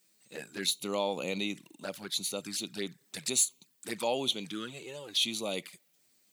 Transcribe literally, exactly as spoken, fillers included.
there's they're all Andy Leibovitz and stuff. These are, they they just they've always been doing it, you know. And she's like,